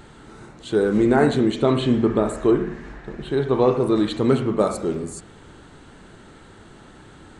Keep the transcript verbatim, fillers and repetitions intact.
שמניין שמשתמשים בבאסקויל, שיש דבר כזה להשתמש בבאסקויל.